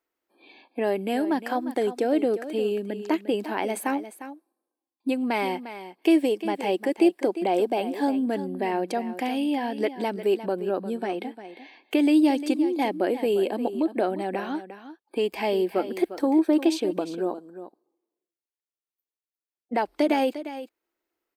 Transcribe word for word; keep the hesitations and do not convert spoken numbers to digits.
Rồi nếu mà không từ chối được thì mình tắt điện thoại là xong. Nhưng mà cái việc mà thầy cứ tiếp tục đẩy bản thân mình vào trong cái uh, lịch làm việc bận rộn như vậy đó, cái lý do chính là bởi vì ở một mức độ nào đó thì thầy vẫn thích thú với cái sự bận rộn. Đọc tới đây,